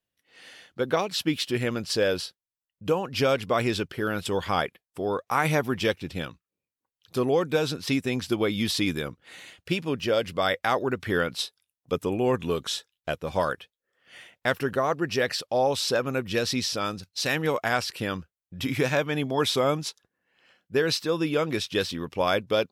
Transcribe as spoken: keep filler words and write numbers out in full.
But God speaks to him and says, "Don't judge by his appearance or height, for I have rejected him." The Lord doesn't see things the way you see them. People judge by outward appearance, but the Lord looks at the heart. After God rejects all seven of Jesse's sons, Samuel asks him, "Do you have any more sons?" "There is still the youngest," Jesse replied, "but